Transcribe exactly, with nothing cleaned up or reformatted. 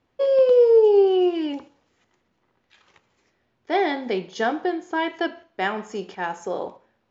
Whee! Then they jump inside the bouncy castle.